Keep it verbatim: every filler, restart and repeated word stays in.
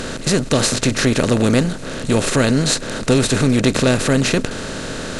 Is it thus that you treat other women, your friends, those to whom you declare friendship?